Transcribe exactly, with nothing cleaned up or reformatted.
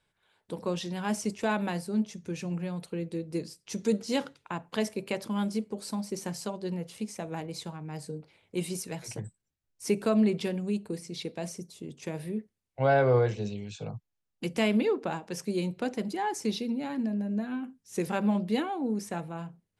Donc, en général, si tu as Amazon, tu peux jongler entre les deux. Des- Tu peux te dire à presque quatre-vingt-dix pour cent, si ça sort de Netflix, ça va aller sur Amazon et vice-versa. Ok. C'est comme les John Wick aussi. Je sais pas si tu, tu as vu. Ouais, ouais, ouais, je les ai vus, ceux-là. Et t'as aimé ou pas? Parce qu'il y a une pote, elle me dit, ah, c'est génial, nanana. C'est vraiment bien ou ça va?